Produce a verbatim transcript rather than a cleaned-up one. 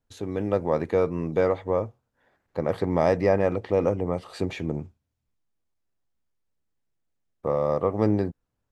خسر منك بعد كده امبارح بقى، كان اخر ميعاد يعني، قال لك لا الاهلي ما يتخصمش منه. فرغم ان